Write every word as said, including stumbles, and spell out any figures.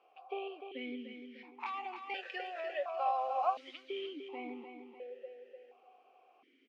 I don't think you're ready for